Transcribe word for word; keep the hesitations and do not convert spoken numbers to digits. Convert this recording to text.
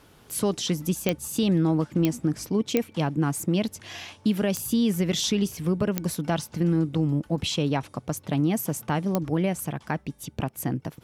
пятьсот шестьдесят семь новых местных случаев и одна смерть. И в России завершились выборы в Государственную Думу. Общая явка по стране составила более сорок пять процентов.